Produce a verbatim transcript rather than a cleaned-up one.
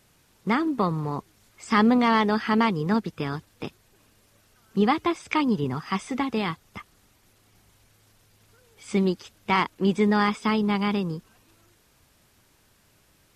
何本も寒川の浜に伸びておって、見渡す限りの蓮田であった。澄み切った水の浅い流れに、